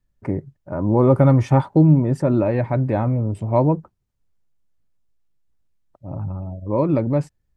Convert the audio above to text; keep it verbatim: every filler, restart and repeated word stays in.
اوكي، بقول لك انا مش هحكم، اسأل اي حد يا عم من صحابك. أه بقول لك بس.